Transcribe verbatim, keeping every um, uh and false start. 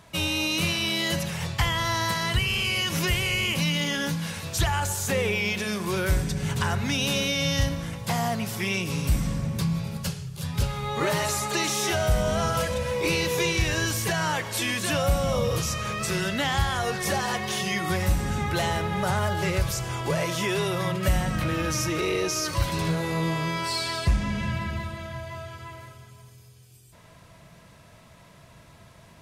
Anything, just say the word. I mean anything. Rest assured, if you start to doze, turn out tuck you in, blend my lips where your necklace is close.